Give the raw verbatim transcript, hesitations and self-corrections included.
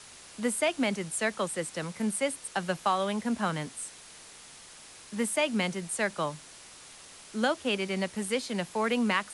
The segmented circle system consists of the following components. The segmented circle, located in a position affording maximum